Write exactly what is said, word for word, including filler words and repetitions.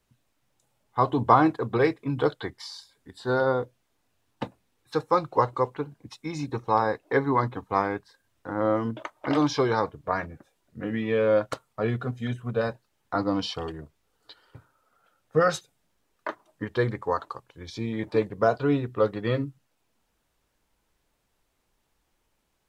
How to bind a blade in Ductrix. It's a it's a fun quadcopter. It's easy to fly. Everyone can fly it. Um, I'm gonna show you how to bind it. Maybe uh, are you confused with that? I'm gonna show you. First, you take the quadcopter. You see, you take the battery, you plug it in.